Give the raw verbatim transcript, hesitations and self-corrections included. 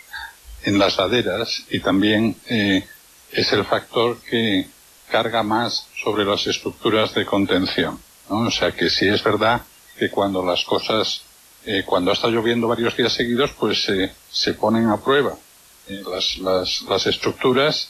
en las laderas y también eh, es el factor que carga más sobre las estructuras de contención, ¿no? O sea que sí es verdad que cuando las cosas, eh, cuando está lloviendo varios días seguidos, pues eh, se ponen a prueba eh, las, las, las estructuras